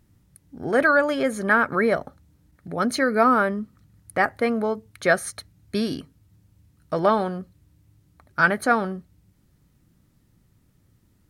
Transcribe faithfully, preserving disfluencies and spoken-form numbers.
literally is not real. Once you're gone, that thing will just be alone, on its own.